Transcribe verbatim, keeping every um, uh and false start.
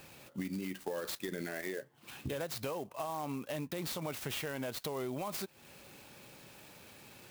we need for our skin and our hair. Yeah, that's dope. Um, and thanks so much for sharing that story. Once